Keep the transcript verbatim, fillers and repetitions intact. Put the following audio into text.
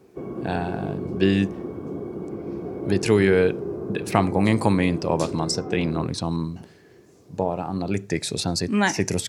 Vi, vi tror ju framgången kommer ju inte av att man sätter in någon liksom bara analytics och sen sit, sitter och